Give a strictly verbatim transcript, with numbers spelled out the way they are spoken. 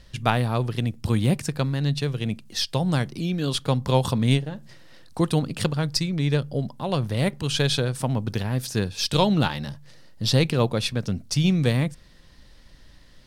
bijhouden, waarin ik projecten kan managen, waarin ik standaard e-mails kan programmeren. Kortom, ik gebruik Teamleader om alle werkprocessen van mijn bedrijf te stroomlijnen. En zeker ook als je met een team werkt.